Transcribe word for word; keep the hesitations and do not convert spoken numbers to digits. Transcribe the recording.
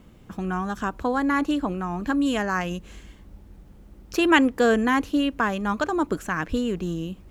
ของน้องล่ะครับเพราะว่าหน้าที่ของน้องถ้ามีอะไรที่มันเกินหน้าที่ไปน้องก็ต้องมาปรึกษาพี่อยู่ดี